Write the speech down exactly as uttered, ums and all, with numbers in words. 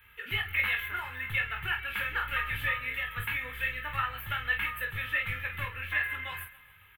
Нет, конечно, он легенда, правда же на протяжении лет восьми уже не давал остановиться движению, как добрый жест, но